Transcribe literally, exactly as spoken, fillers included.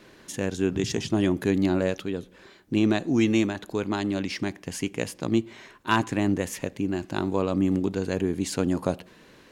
szerződés, és nagyon könnyen lehet, hogy az német, új német kormánnyal is megteszik ezt, ami átrendezheti netán valami mód az erőviszonyokat.